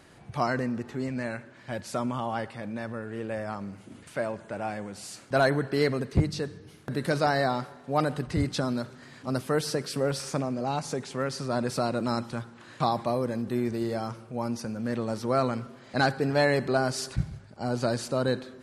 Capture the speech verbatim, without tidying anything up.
part in between there had somehow I had never really um, felt that I was that I would be able to teach it, because I uh, wanted to teach on the on the first six verses and on the last six verses. I decided not to pop out and do the uh, ones in the middle as well, and and I've been very blessed as I studied